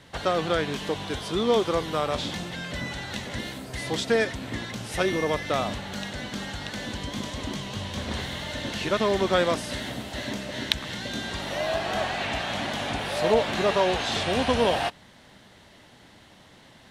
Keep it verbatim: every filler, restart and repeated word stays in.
センターフライに打ち取ってツーアウトランナーなし。そして最後のバッター平田を迎えます。その平田をショートゴロ。